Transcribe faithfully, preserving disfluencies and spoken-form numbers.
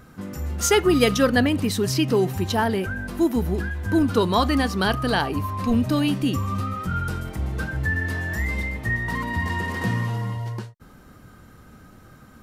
Segui gli aggiornamenti sul sito ufficiale w w w punto modena smart life punto i t.